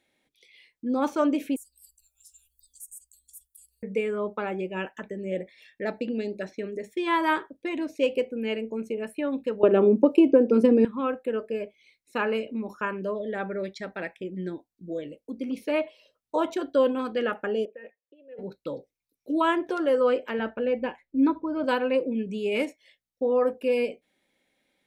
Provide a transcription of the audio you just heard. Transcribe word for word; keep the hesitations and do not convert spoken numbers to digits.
No son difíciles de trabajar, no necesitan ni siquiera el dedo para llegar a tener la pigmentación deseada, pero sí hay que tener en consideración que vuelan un poquito, entonces mejor creo que sale mojando la brocha para que no vuele. Utilicé ocho tonos de la paleta y me gustó. ¿Cuánto le doy a la paleta? No puedo darle un diez porque